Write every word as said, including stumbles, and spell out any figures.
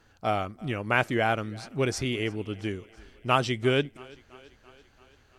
Um, you know, Matthew Adams, what is he able to do? Najee Good,